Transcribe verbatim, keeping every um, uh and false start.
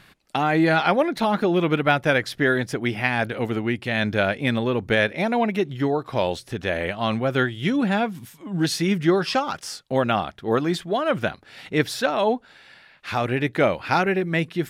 I uh, I want to talk a little bit about that experience that we had over the weekend uh, in a little bit, and I want to get your calls today on whether you have received your shots or not, or at least one of them. If so, how did it go? How did it make you